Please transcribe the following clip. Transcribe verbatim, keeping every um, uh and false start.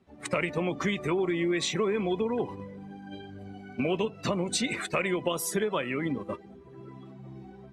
二人とも悔いておるゆえ城へ戻ろう。戻った後、二人を罰すればよいのだ。